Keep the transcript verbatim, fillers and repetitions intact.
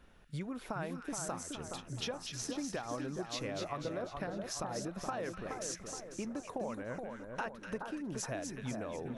You will find the sergeant just sitting down in the chair on the left-hand side of the fireplace, in the corner, at the King's Head, you know.